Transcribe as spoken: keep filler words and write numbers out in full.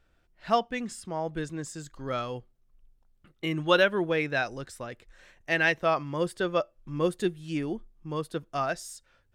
helping small businesses grow in whatever way that looks like. And I thought most of uh, most of you, most of us